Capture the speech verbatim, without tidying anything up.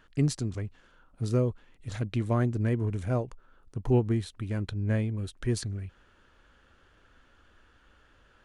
Instantly, as though it had divined the neighbourhood of help, the poor beast began to neigh most piercingly.